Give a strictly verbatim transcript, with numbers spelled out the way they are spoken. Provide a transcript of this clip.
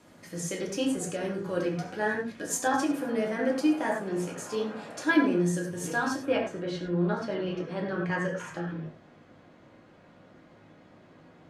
Facilities is going according to plan, but starting from November two thousand sixteen, timeliness of the start of the exhibition will not only depend on Kazakhstan.